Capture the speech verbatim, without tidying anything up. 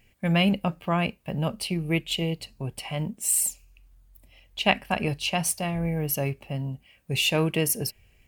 Remain upright but not too rigid or tense. Check that your chest area is open with shoulders as